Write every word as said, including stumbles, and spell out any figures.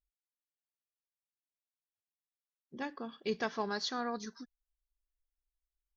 D'accord. Et ta formation alors du coup?